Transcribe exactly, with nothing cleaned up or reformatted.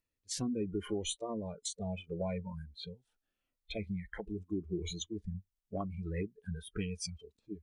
The Sunday before Starlight started away by himself, taking a couple of good horses with him. One he led, and a spare saddle too.